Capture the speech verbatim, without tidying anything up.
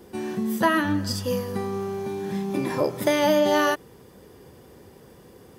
found you and hope that I